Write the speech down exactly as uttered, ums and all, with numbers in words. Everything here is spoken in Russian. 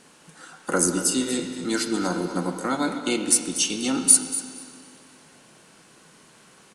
развития международного права и обеспечением